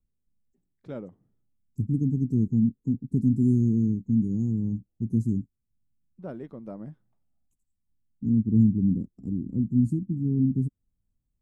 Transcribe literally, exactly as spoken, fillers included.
Claro. ¿Te explico un poquito cómo- cómo- qué tanto lle- conllevaba o qué hacía? Dale, contame. Bueno, por ejemplo, mira, al, al principio yo empecé.